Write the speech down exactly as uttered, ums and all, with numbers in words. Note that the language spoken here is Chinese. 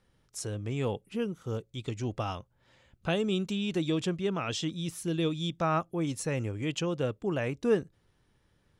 则没有任何一个入榜。排名第一的邮政编码是一四六一八，位在纽约州的布莱顿。